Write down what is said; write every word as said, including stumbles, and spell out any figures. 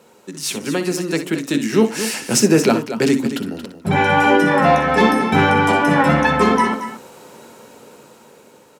Édition du magazine d'actualité du jour. Merci d'être là. Belle écoute tout le monde.